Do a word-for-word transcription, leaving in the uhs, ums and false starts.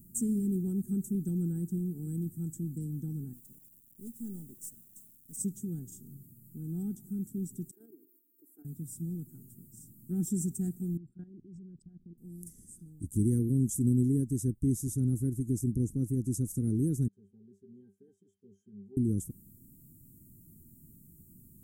see any one country dominating or any country being dominated. We cannot accept a situation where large countries determine the fate of smaller countries. Russia's attack on Ukraine is an attack on all small. Η κυρία Wong στην ομιλία της επίσης αναφέρθηκε στην προσπάθεια της Αυστραλίας να εξασφαλίσει μια θέση στο Συμβούλιο Ασφαλείας.